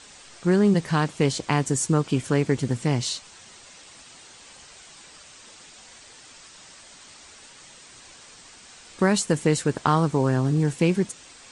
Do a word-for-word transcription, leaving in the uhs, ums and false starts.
Grilling the codfish adds a smoky flavor to the fish. Brush the fish with olive oil and your favorite